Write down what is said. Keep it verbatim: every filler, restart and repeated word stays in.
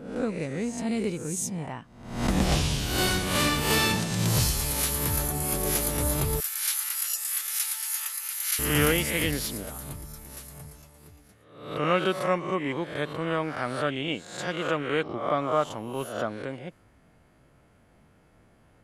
소개를 전해드리고 있습니다. 주요의 세계 뉴스입니다. 도널드 트럼프 미국 대통령 당선인이 차기 정부의 국방과 정보수장 등 핵